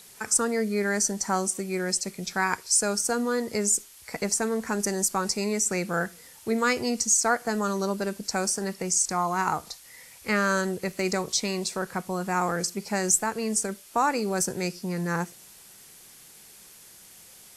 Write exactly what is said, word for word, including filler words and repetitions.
acts on your uterus and tells the uterus to contract. So if someone is, if someone comes in in spontaneous labor, we might need to start them on a little bit of Pitocin if they stall out and if they don't change for a couple of hours, because that means their body wasn't making enough